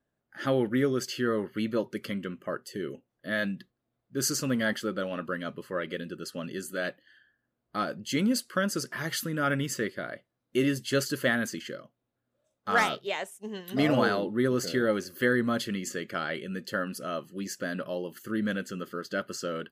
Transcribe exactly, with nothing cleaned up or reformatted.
how a realist hero rebuilt the kingdom part two. And this is something actually that I want to bring up before I get into this one, is that uh, Genius Prince is actually not an isekai. It is just a fantasy show. Uh, right, yes. Mm-hmm. Meanwhile, oh, Realist okay. Hero is very much an isekai in the terms of we spend all of three minutes in the first episode